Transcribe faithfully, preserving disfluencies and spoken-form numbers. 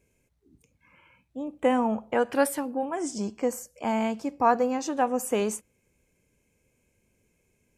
Então, eu trouxe algumas dicas é, que podem ajudar vocês